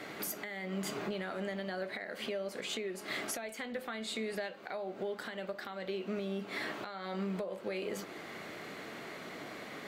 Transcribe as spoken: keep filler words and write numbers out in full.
and, you know, and then another pair of heels or shoes. So I tend to find shoes that oh, will kind of accommodate me um, both ways.